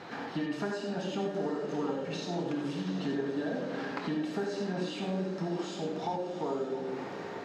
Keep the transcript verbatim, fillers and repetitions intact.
Il y a une fascination pour, pour la puissance de vie qu'est la bière, il y a une fascination pour son propre